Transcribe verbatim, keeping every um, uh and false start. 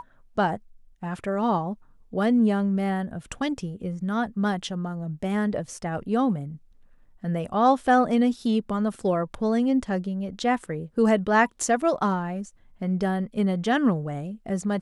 But, after all, one young man of twenty is not much among a band of stout yeomen. And they all fell in a heap on the floor, pulling and tugging at Geoffrey, who had blacked several eyes and done, in a general way, as much